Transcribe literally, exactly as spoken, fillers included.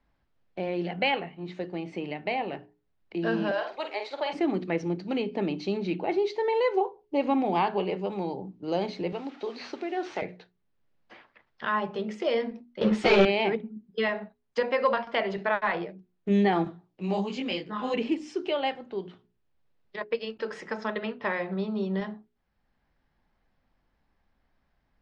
É, Ilhabela, a gente foi conhecer Ilhabela e Aham. a gente não conheceu muito, mas muito bonito também, te indico. A gente também levou, levamos água, levamos lanche, levamos tudo, super deu certo. Ai, tem que ser, tem que ser. É, Já, já pegou bactéria de praia? não, morro de medo, por Não. isso que eu levo tudo. Já peguei intoxicação alimentar, menina.